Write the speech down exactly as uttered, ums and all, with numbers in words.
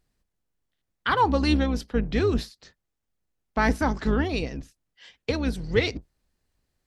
I don't believe it was produced by South Koreans. It was written